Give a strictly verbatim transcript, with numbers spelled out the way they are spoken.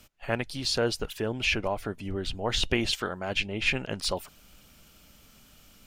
Haneke says that films should offer viewers more space for imagination and self-